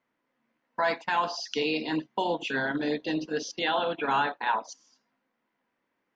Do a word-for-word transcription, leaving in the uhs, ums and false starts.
Frykowski and Folger moved into the Cielo Drive house.